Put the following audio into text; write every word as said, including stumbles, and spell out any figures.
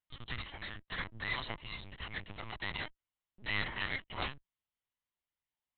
utilizan el tren de los aquí inicialmente la materia de energía virtual.